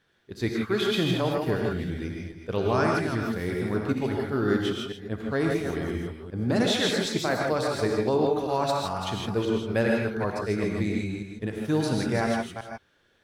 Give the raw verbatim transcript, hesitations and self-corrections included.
It's a Christian healthcare community that aligns with your faith and where people encourage and pray for you. And Medishare sixty-five plus is a low-cost option for those with Medicare Parts A and B, and it fills in the gaps.